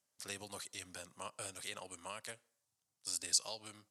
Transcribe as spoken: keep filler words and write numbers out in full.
het label nog één, band ma- uh, nog één album maken. Dat is deze album.